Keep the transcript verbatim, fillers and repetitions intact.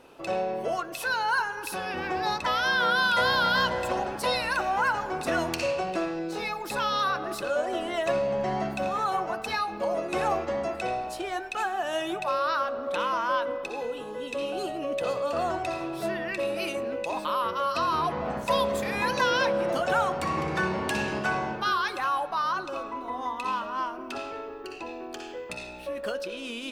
浑身是胆，从九九九山蛇烟，和我交朋友，千杯万盏不应得。时令不好，风雪来得正，把要把冷暖，时刻记。